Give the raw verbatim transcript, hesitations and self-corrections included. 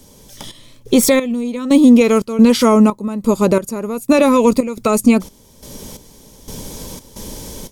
Իսրայելն ու Իրանը հինգերորդ օրն է շարունակում են փոխադարձ հարվածները հաղորդելով տասնյակ